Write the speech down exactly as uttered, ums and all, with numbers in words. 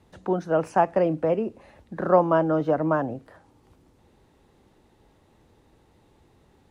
punts del Sacre Imperi Romanogermànic.